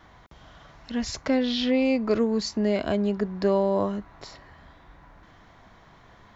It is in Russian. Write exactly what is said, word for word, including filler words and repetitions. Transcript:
расскажи грустный анекдот